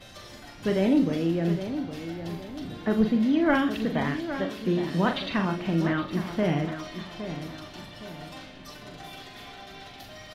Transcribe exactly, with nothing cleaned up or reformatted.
But anyway, um, but anyway um, it was a year after that that the Watchtower came out and said,